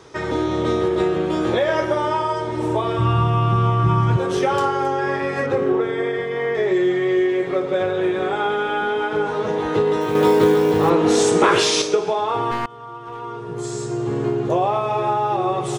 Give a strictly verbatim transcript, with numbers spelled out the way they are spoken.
And smash the bombs of